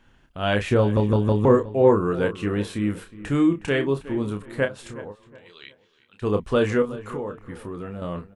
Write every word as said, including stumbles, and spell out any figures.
I shall order that you receive two tablespoons of castor oil daily, until the pleasure of the court be further known.